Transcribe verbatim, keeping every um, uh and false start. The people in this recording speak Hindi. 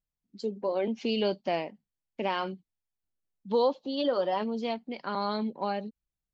जो बर्न फील होता है, क्रैम्प, वो फील हो रहा है मुझे अपने आर्म और